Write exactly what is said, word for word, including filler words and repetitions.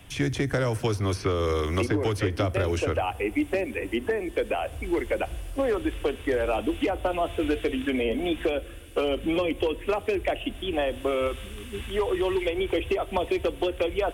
Și cei care au fost nu o, să, n-o să-i poți uita prea ușor. Da, evident, evident că da, sigur că da. Nu e o despărțire, Radu. Piața noastră de televiziune e mică, noi toți, la fel ca și tine, e o lume mică, știi, acum cred că bătălia